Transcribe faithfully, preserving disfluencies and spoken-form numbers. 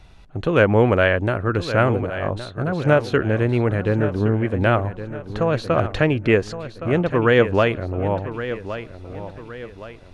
Until that moment I had not heard a sound in the house, and I was not certain that anyone had entered the room even now, until I saw a tiny disc, the end of a ray of light on the wall.